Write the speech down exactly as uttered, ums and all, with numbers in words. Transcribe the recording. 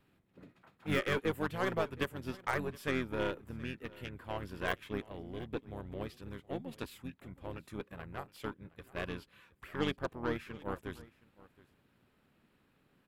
Yeah, if, if we're talking about the differences, I would say the, the meat at King Kong's is actually a little bit more moist, and there's almost a sweet component to it, and I'm not certain if that is purely preparation or if there's